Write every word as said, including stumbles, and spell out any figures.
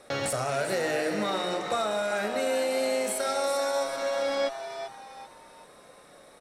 सारे मा पानी